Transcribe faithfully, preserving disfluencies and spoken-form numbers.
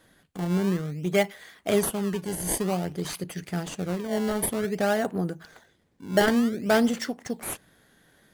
Anlamıyorum. Bir de en son bir dizisi vardı işte Türkan Şoray'la. Ondan sonra bir daha yapmadı. Ben bence çok çok